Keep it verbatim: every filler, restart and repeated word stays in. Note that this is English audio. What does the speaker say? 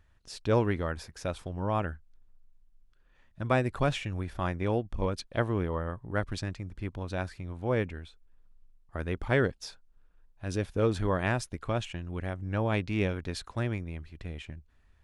still regard a successful marauder. And by the question we find the old poets everywhere representing the people as asking of voyagers, are they pirates? As if those who are asked the question would have no idea of disclaiming the imputation,